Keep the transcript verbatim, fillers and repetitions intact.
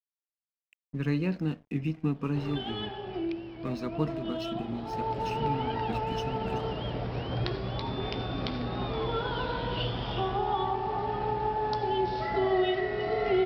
Вероятно, вид мой поразил его. Он заботливо осведомился о причине моего поспешного прихода.